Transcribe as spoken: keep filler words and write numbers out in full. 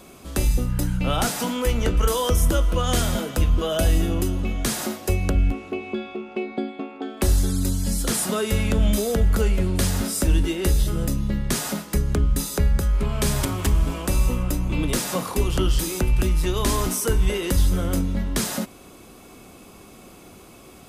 От уныния просто погибаю. Со своею мукою сердечной мне, похоже, жить придется вечно.